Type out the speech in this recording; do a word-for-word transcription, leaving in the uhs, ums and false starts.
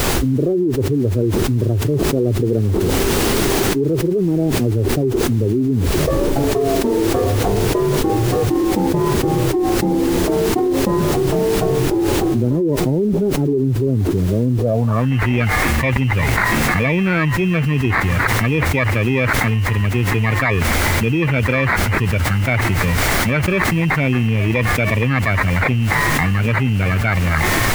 Radio de Fondesalls refresca la programació. Us recordem ara els espais d'avui dimecres. De nou a onze, àrea d'influència. De onze a una del migdia, Foc d'Influx. A la una, en punt les notícies. A dos quarts de dues, a l'informatiu comarcal. De dues a tres, Superfantàstico. A les tres comença la línia directa per donar pas a les cinc al magazín de la tarda.